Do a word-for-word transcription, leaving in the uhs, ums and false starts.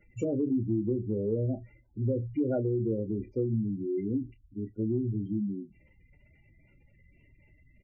Changer d'idée, désert, il aspire à l'odeur des feuilles mouillées, des feuilles humides.